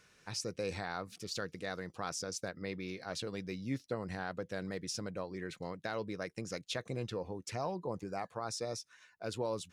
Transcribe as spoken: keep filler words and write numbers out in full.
that they have to start the gathering process that maybe uh, certainly the youth don't have, but then maybe some adult leaders won't. That'll be like things like checking into a hotel, going through that process, as well as